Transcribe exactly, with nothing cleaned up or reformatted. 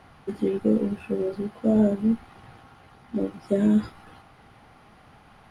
hakurikijwe ubushobozi bwabo mu bya